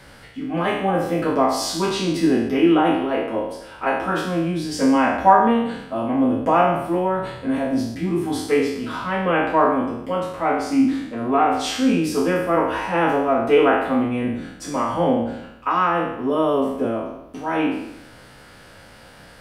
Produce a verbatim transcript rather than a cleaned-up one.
You might want to think about switching to the daylight light bulbs. I personally use this in my apartment. Um, I'm on the bottom floor and I have this beautiful space behind my apartment with a bunch of privacy and a lot of trees, so therefore I don't have a lot of daylight coming in to my home. I love the bright